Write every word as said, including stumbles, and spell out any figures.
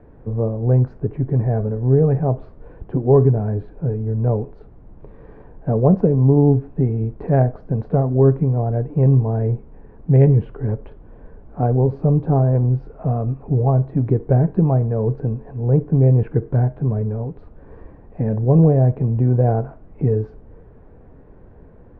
of uh, links that you can have, and it really helps to organize uh, your notes. Uh, once I move the text and start working on it in my manuscript, I will sometimes um, want to get back to my notes and, and link the manuscript back to my notes. And one way I can do that is